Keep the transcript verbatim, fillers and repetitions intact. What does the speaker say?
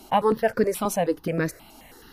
avant de faire connaissance avec Thémas.